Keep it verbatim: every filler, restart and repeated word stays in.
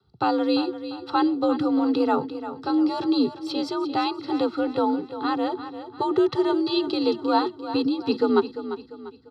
पालरी फान बौद्ध मन्दिराव कांग्युरनि सेजौ दाइन खोन्दोफोर दं आरो बौद्ध धोरोमनि गेलेमुआ बेनि बिगोमा।